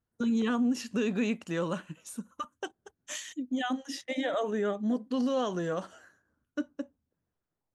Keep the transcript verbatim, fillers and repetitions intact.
Yanlış duygu yüklüyorlar sana. Yanlış şeyi alıyor, mutluluğu alıyor.